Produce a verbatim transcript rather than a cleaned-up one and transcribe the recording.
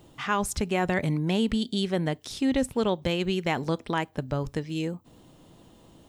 house together and maybe even the cutest little baby that looked like the both of you?